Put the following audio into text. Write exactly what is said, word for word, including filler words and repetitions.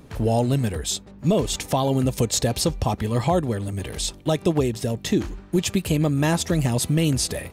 wall limiters. Most follow in the footsteps of popular hardware limiters, like the Wavesdale two, which became a mastering house mainstay